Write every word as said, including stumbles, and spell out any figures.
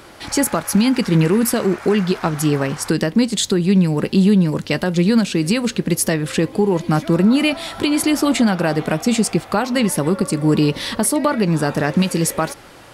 Все спортсменки тренируются у Ольги Авдеевой. Стоит отметить, что юниоры и юниорки, а также юноши и девушки, представившие курорт на турнире, принесли Сочи награды практически в каждой весовой категории. Особо организаторы отметили спортсменов.